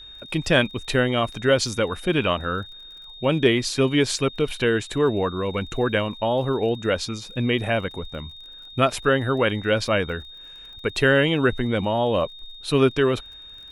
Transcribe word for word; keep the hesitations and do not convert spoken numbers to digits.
Content with tearing off the dresses that were fitted on her, one day Sylvia slipped upstairs to her wardrobe and tore down all her old dresses and made havoc with them, not sparing her wedding dress either, but tearing and ripping them all up, so that there was